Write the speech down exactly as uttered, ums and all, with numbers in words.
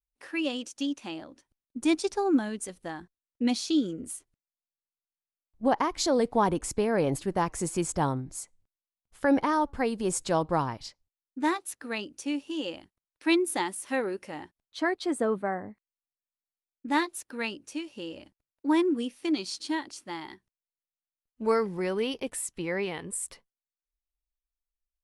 Create detailed digital modes of the machines. We're actually quite experienced with Axis systems from our previous job, right? That's great to hear, Princess Haruka. Church is over. That's great to hear. When we finish church there. We're really experienced.